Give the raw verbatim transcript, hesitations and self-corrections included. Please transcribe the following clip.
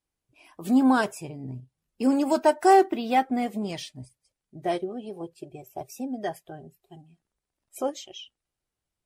внимательный, и у него такая приятная внешность. Дарю его тебе со всеми достоинствами. Слышишь?